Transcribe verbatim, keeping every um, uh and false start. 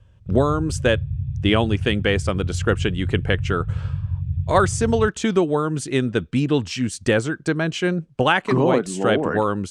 worms that, the only thing based on the description you can picture, are similar to the worms in the Beetlejuice desert dimension. Black and Good white striped Lord. worms